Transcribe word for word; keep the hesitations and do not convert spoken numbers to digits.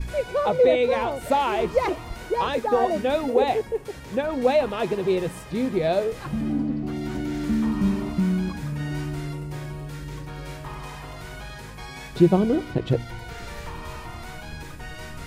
of being outside. Yes, yes, I darling. thought, no way, no way am I going to be in a studio. Giovanna,